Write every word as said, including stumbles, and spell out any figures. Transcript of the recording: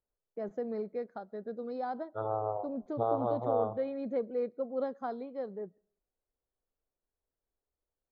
कैसे मिलके खाते थे, तुम्हें याद है? हाँ तुम तो हाँ तुम हाँ तो छोड़ते हाँ। ही नहीं थे, प्लेट को पूरा खाली कर देते।